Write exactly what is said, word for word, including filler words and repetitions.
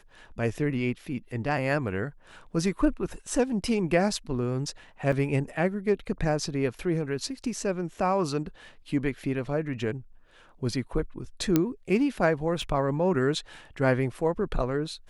by thirty-eight feet in diameter, was equipped with seventeen gas balloons having an aggregate capacity of three hundred sixty-seven thousand cubic feet of hydrogen, was equipped with two eighty-five horsepower motors driving four propellers,